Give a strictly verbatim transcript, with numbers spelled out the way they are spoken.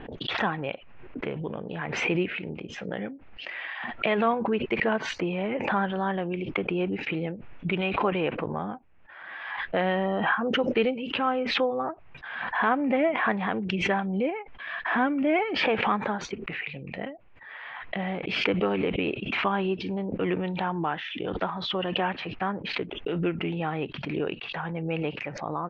iki tane de bunun, yani seri film değil sanırım. Along with the Gods diye, Tanrılarla Birlikte diye bir film. Güney Kore yapımı. Ee, hem çok derin hikayesi olan, hem de hani hem gizemli, hem de şey fantastik bir filmdi. Ee, işte böyle bir itfaiyecinin ölümünden başlıyor. Daha sonra gerçekten işte öbür dünyaya gidiliyor iki tane melekle falan.